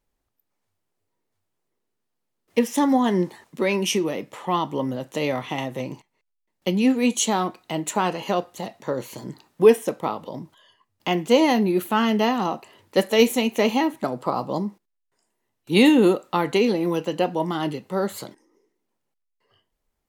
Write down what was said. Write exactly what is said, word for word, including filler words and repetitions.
If someone brings you a problem that they are having, and you reach out and try to help that person with the problem, and then you find out that they think they have no problem, you are dealing with a double-minded person.